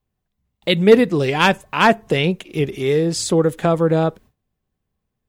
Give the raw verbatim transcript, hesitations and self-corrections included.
Admittedly, I I think it is sort of covered up.